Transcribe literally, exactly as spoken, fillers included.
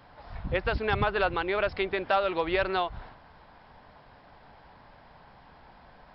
Esta es una más de las maniobras que ha intentado el gobierno